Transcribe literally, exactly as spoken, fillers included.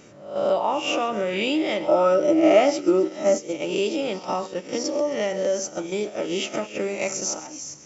The offshore marine and oil and gas group has been engaging in talks with principal lenders amid a restructuring exercise.